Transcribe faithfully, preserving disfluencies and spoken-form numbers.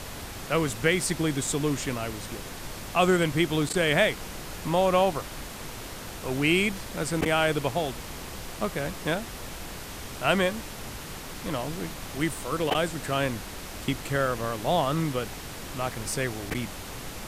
That was basically the solution I was given. Other than people who say, hey, mow it over. A weed? That's in the eye of the beholder. Okay, yeah. I'm in. You know, we, we fertilize, we try and keep care of our lawn, but I'm not going to say we're weed